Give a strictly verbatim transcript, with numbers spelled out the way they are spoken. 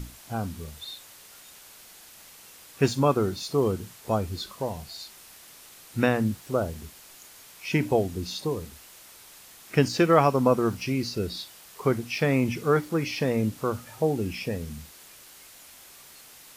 Ambrose. His mother stood by his cross. Men fled. She boldly stood. Consider how the mother of Jesus could change earthly shame for holy shame.